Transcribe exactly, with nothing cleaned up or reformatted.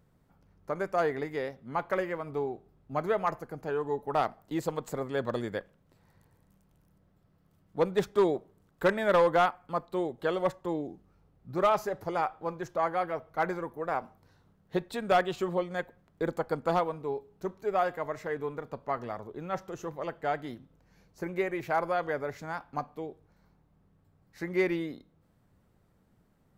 ತಂದೆ ತಾಯಿಗಳಿಗೆ ಮಕ್ಕಳಿಗೆ ಒಂದು ಮದುವೆ ಮಾಡ್ತಕ್ಕಂಥ ಯೋಗವು ಕೂಡ ಈ ಸಂವತ್ಸರದಲ್ಲೇ ಬರಲಿದೆ. ಒಂದಿಷ್ಟು ಕಣ್ಣಿನ ರೋಗ ಮತ್ತು ಕೆಲವಷ್ಟು ದುರಾಸೆ ಫಲ ಒಂದಿಷ್ಟು ಆಗಾಗ ಕಾಡಿದರೂ ಕೂಡ ಹೆಚ್ಚಿನದಾಗಿ ಶುಭಫಲನೇ ಇರತಕ್ಕಂತಹ ಒಂದು ತೃಪ್ತಿದಾಯಕ ವರ್ಷ ಇದು ಅಂದರೆ ತಪ್ಪಾಗಲಾರದು. ಇನ್ನಷ್ಟು ಶುಭಫಲಕ್ಕಾಗಿ ಶೃಂಗೇರಿ ಶಾರದಾಂಬೆಯ ದರ್ಶನ ಮತ್ತು ಶೃಂಗೇರಿ